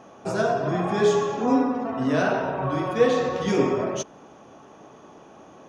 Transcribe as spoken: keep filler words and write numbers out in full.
दुई फेस उन या दुई फेस यो